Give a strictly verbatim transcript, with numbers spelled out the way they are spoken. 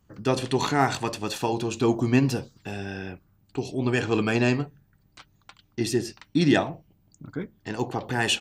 dat we toch graag wat, wat foto's, documenten uh, toch onderweg willen meenemen. Is dit ideaal. Okay. En ook qua prijs